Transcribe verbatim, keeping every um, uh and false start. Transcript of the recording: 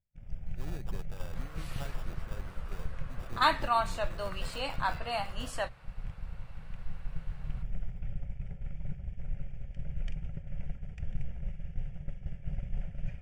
આ ત્રણ શબ્દો વિશે આપણે અહીં શબ્દ